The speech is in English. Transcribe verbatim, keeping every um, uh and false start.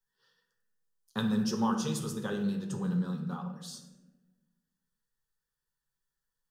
And then Jamar Chase was the guy you needed to win a million dollars.